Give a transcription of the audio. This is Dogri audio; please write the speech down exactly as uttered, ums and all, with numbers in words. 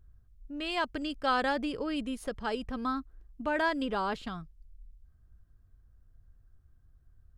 में अपनी कारा दी होई दी सफाई थमां बड़ा निराश आं।